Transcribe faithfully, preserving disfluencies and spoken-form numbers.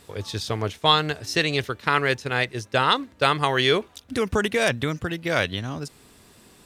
It's just so much fun. Sitting in for Conrad tonight is Dom. Dom, how are you? Doing pretty good. Doing pretty good. You know, this